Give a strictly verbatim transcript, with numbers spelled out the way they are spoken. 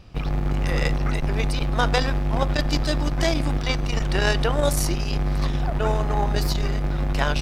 Euh, dit, ma belle, ma petite bouteille, vous plaît-il de danser? Non, non, monsieur, car